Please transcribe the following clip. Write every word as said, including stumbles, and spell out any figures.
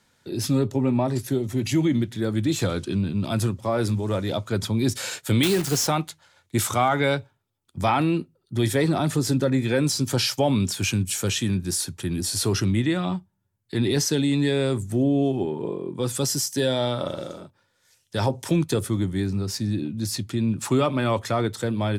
Ist nur eine Problematik für, für Jurymitglieder wie dich halt in, in einzelnen Preisen, wo da die Abgrenzung ist. Für mich interessant die Frage, wann, durch welchen Einfluss sind da die Grenzen verschwommen zwischen verschiedenen Disziplinen? Ist es Social Media in erster Linie? Wo, was, was ist der, der Hauptpunkt dafür gewesen, dass die Disziplinen, früher hat man ja auch klar getrennt, meine